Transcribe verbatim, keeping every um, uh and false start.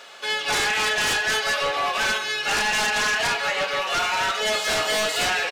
para la la paloma, para la la paloma, vamos a gozar.